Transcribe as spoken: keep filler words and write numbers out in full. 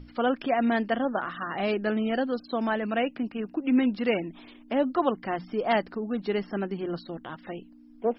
falalkii ammaan darrada ahaa ee dhalinyarada Soomaali Mareykanka ay ku dhiman jireen ee gobolkaasi aadka uga jiray sanadihii la soo dhaafay.